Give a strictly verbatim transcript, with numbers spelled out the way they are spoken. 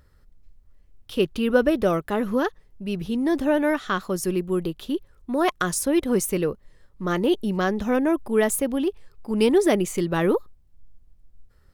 খেতিৰ বাবে দৰকাৰ হোৱা বিভিন্ন ধৰণৰ সা সঁজুলিবোৰ দেখি মই আচৰিত হৈছিলোঁ। মানে ইমান ধৰণৰ কোৰ আছে বুলি কোনেনো জানিছিল বাৰু?